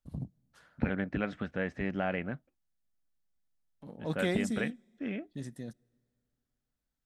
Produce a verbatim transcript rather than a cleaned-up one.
Realmente la respuesta de este es la arena. O- Ok, Está sí. siempre. Sí. Sí, sí tienes.